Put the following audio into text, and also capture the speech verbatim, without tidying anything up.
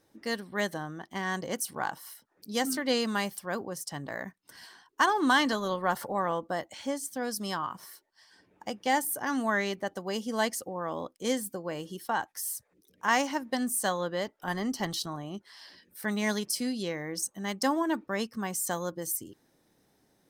good rhythm, and it's rough. Yesterday, my throat was tender. I don't mind a little rough oral, but his throws me off. I guess I'm worried that the way he likes oral is the way he fucks. I have been celibate unintentionally for nearly two years, and I don't want to break my celibacy.